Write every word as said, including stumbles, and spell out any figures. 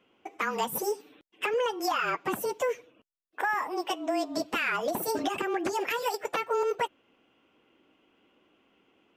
Tahu gak sih? Kamu lagi apa sih tuh? Kok ngikat duit di tali sih? Udah kamu diem, ayo ikut aku ngumpet.